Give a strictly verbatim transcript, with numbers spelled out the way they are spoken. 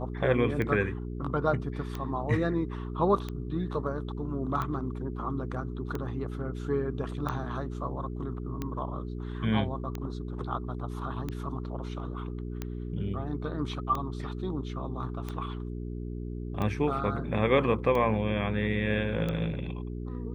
حلوه يعني انت الفكره دي. بدأت تفهم يعني. هو دي طبيعتهم، ومهما كانت عاملة جد وكده، هي في, في داخلها هايفة. ورا كل امرأة أو امم. ورا كل ست بتاعت ما تافهة هايفة، ما تعرفش أي حاجة. امم. فأنت امشي على نصيحتي وإن شاء الله هتفلح. هشوف هج- ف- هجرب طبعا، ويعني آه،